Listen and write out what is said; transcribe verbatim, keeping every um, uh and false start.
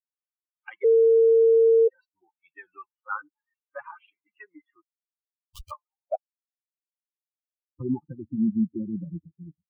اگه مفیده لطفاً به هر شکلی که میتونید مختلفی وجود داره برای